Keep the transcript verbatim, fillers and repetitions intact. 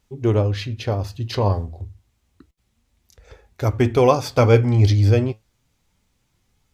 do další části článku. Kapitola Stavební řízení